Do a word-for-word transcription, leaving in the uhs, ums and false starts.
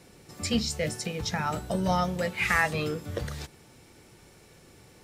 teach this to your child, along with having